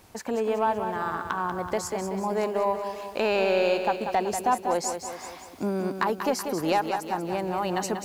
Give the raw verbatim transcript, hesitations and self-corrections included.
Es que le llevaron a, a meterse en un modelo eh, capitalista, pues mmm, hay que estudiarlas también, ¿no? Y no se